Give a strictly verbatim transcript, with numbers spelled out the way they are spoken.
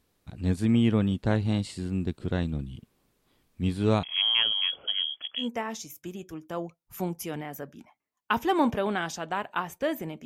ネズミ色に大変沈んで暗いのに、水は... Mintea și spiritul tău funcționează bine. Aflăm împreună așadar astăzi în